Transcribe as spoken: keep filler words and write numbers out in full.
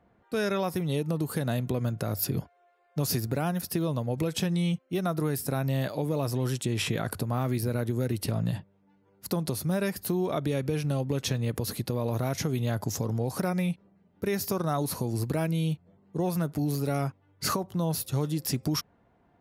To je relatívne jednoduché na implementáciu. Nosiť zbraň v civilnom oblečení je na druhej strane oveľa zložitejšie, ak to má vyzerať uveriteľne. V tomto smere chcú, aby aj bežné oblečenie poskytovalo hráčovi nejakú formu ochrany, priestor na úschovu zbraní, rôzne púzdra, schopnosť hodiť si pušku